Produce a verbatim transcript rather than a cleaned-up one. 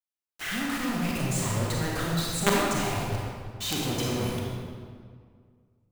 How can I reconcile it to my conscience not dead? She continued.